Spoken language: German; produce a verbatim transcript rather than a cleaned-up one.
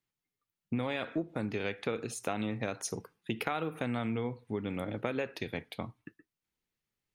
Neuer Operndirektor ist Daniel Herzog, Ricardo Fernando wurde neuer Ballettdirektor.